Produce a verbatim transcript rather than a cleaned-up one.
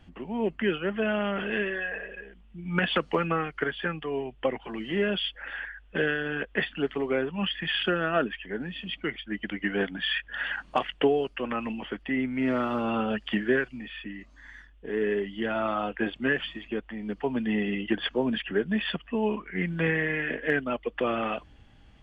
ο οποίος βέβαια ε, μέσα από ένα κρεσέντο παροχολογίας ε, έστειλε το λογαριασμό στις ε, άλλες κυβερνήσεις και όχι στη δική του κυβέρνηση. Αυτό το να νομοθετεί μια κυβέρνηση ε, για δεσμεύσεις για, την επόμενη, για τις επόμενες κυβερνήσεις, αυτό είναι ένα από τα